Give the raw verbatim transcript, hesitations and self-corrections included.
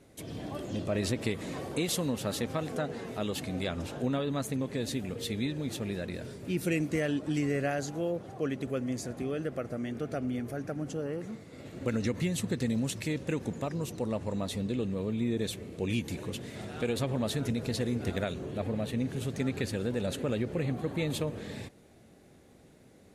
Me parece que eso nos hace falta a los quindianos. Una vez más tengo que decirlo, civismo y solidaridad. Y frente al liderazgo político-administrativo del departamento, ¿también falta mucho de eso? Bueno, yo pienso que tenemos que preocuparnos por la formación de los nuevos líderes políticos, pero esa formación tiene que ser integral. La formación incluso tiene que ser desde la escuela. Yo, por ejemplo, pienso